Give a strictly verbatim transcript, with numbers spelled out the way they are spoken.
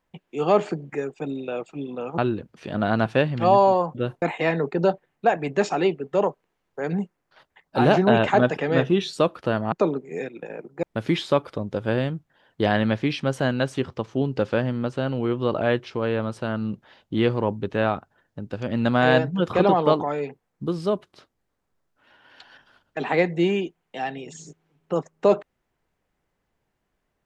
يغير في الج... في ال... في ال... علم في، انا انا فاهم ان انت اه ده. جرح يعني وكده، لا بيتداس عليه بيتضرب، فاهمني؟ على لا، جون ويك ما حتى في ما كمان. فيش سقطة يا معلم. حتى ال... ال... الج- ما فيش سقطة، انت فاهم؟ يعني ما فيش مثلا الناس يخطفوه، انت فاهم، مثلا ويفضل قاعد شوية مثلا يهرب بتاع، انت فاهم، انما ايوه انت ده بتتكلم يتخطف عن طل. الواقعيه. بالظبط. الحاجات دي يعني س- تفتقر